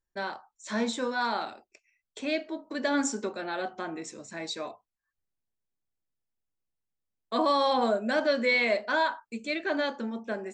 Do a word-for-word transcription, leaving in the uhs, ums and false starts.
な、最初は K-ケーポップ ダンスとか習ったんですよ、最初。おー、なので、あ、いけるかなと思ったんです